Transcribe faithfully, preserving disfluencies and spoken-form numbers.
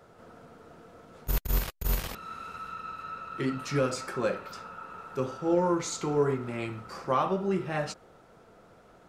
It just clicked. The horror story name probably has